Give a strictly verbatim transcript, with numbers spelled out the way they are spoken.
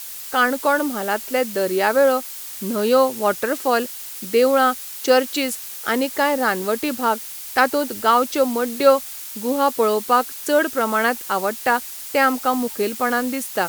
काणकोण म्हालांतले दर्यावेळो, न्हंयो, वॉटरफॉल, देवळां, चर्चीज आनी कांय रानवटी भाग तातूंत गांवच्यो मड्ड्यो गुहा पळोवपाक चड प्रमाणांत आवडटा तें आमकां मुखेलपणान दिसता.